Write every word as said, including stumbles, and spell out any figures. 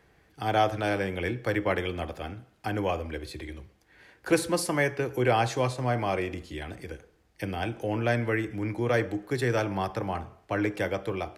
ആരാധനാലയങ്ങളിൽ പരിപാടികൾ നടത്താൻ അനുവാദം ലഭിച്ചിരിക്കുന്നു. ക്രിസ്മസ് സമയത്ത് ഒരു ആശ്വാസമായി മാറിയിരിക്കുകയാണ് ഇത്. എന്നാൽ ഓൺലൈൻ വഴി മുൻകൂറായി ബുക്ക് ചെയ്താൽ മാത്രമാണ് പള്ളിക്കകത്തുള്ള